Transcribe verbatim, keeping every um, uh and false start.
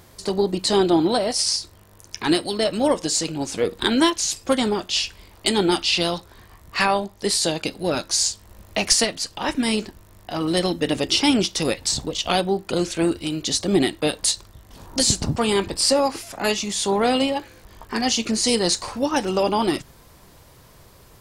will be turned on less, and it will let more of the signal through. And that's pretty much, in a nutshell, how this circuit works. Except I've made a little bit of a change to it, which I will go through in just a minute. But this is the preamp itself, as you saw earlier, and as you can see, there's quite a lot on it.